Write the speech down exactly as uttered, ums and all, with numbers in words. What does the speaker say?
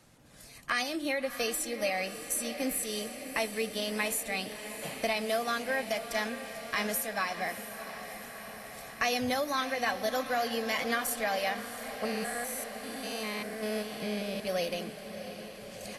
I am here to face you, Larry, so you can see I've regained my strength, that I'm no longer a victim, I'm a survivor. I am no longer that little girl you met in Australia when you were manipulating.